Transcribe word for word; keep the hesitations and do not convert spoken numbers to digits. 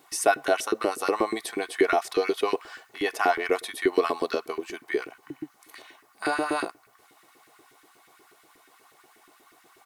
صد درصد به نظر من میتونه توی رفتار تو یه تغییراتی توی بلند مدت به وجود بیاره.